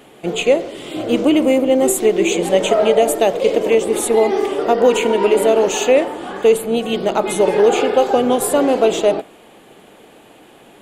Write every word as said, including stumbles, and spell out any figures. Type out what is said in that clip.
И были выявлены следующие, значит, недостатки. Это прежде всего обочины были заросшие, то есть не видно, обзор был очень плохой, но самая большая